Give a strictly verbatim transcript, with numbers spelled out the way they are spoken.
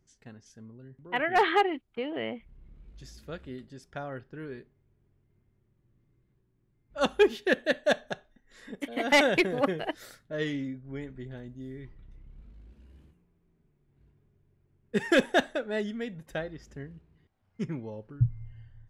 kind of similar. Bro, I don't know how to do it. Just fuck it. Just power through it. Oh shit! I went behind you. Man, you made the tightest turn. You whopper.